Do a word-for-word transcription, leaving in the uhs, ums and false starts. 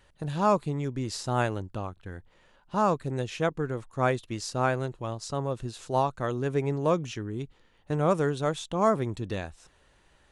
And how can you be silent, Doctor? How can the shepherd of Christ be silent while some of his flock are living in luxury and others are starving to death?